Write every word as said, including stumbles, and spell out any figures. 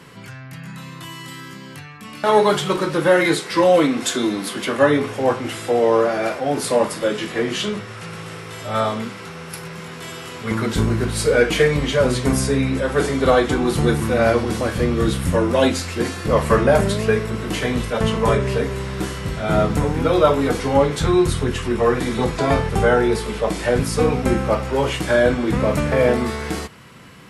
Now we're going to look at the various drawing tools which are very important for uh, all sorts of education. Um, we could, we could uh, change, as you can see, everything that I do is with, uh, with my fingers for right click, or for left click. We could change that to right click. Um, but below that we have drawing tools which we've already looked at, the various. We've got pencil, we've got brush pen, we've got pen,